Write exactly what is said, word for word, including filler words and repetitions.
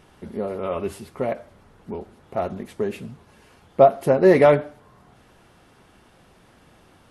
oh, this is crap. Well, pardon the expression. But uh, there you go.